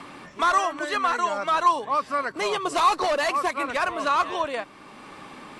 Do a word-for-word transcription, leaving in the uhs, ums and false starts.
मारो मुझे, मारो मारो। नहीं ये मजाक हो रहा है, एक सेकंड यार, मजाक हो रहा है।